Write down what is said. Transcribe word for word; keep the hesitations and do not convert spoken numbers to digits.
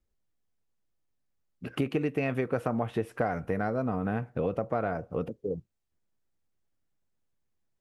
O que que ele tem a ver com essa morte desse cara? Não tem nada não, né? É outra parada, outra coisa.